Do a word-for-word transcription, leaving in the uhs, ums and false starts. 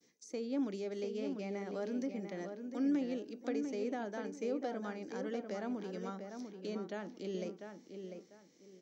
செய்ய முடியவில்லையே என வருந்துகின்றனர். உண்மையில் இப்படி செய்தால்தான் சிவபெருமானின் அருளை பெற முடியுமா என்றால் இல்லை.